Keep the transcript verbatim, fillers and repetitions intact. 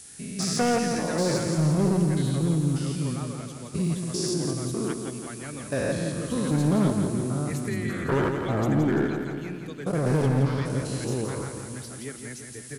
Para no siempre ya al otro lado las cuatro pasadas temporadas acompañándonos. Este, este lanzamiento de tres semana, de lunes a viernes, de